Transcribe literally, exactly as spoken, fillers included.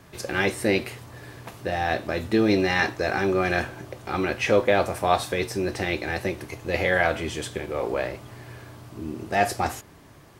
And I think that by doing that, that I'm going to I'm going to choke out the phosphates in the tank, and I think the, the hair algae is just going to go away. That's my